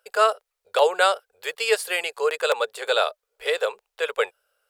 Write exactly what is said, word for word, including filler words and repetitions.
ఇక, గౌణ, ద్వితీయ శ్రేణి కోరికల మధ్యగల భేదం తెలుపండి.